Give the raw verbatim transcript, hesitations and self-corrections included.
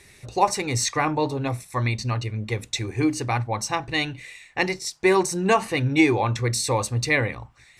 Plotting is scrambled enough for me to not even give two hoots about what's happening, and it builds nothing new onto its source material.